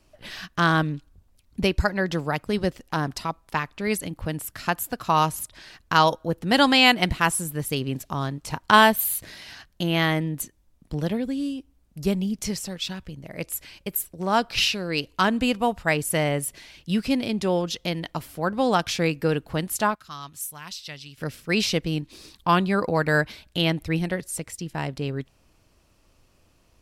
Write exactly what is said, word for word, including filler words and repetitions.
Um, They partner directly with um, top factories, and Quince cuts the cost out with the middleman and passes the savings on to us. And literally, you need to start shopping there. It's it's luxury, unbeatable prices. You can indulge in affordable luxury. Go to quince.com slash judgy for free shipping on your order and three hundred sixty-five day return.